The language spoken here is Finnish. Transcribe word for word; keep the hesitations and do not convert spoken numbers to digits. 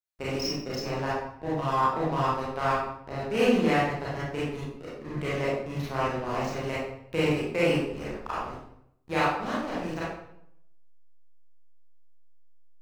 eli sitten siellä omaa, omaa tota, peliä, jota hän teki yhdelle israelilaiselle pelifirmalle. Ja